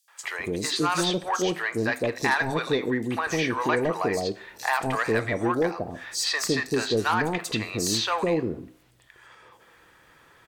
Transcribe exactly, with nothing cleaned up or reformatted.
drink, drink is not a sports, sports drink that can, that can adequately, adequately replenish your electrolytes after, after a heavy, heavy workout, workout, since it does not contain sodium.